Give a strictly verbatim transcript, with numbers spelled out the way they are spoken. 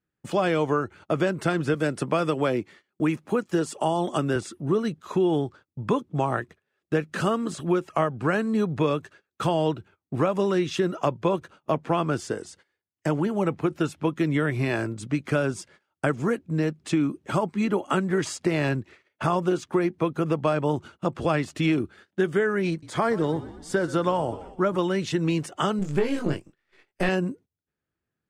Flyover, event times events. And by the way, we've put this all on this really cool bookmark that comes with our brand new book called Revelation, a Book of Promises. And we want to put this book in your hands because I've written it to help you to understand how this great book of the Bible applies to you. The very title says it all. Revelation means unveiling. And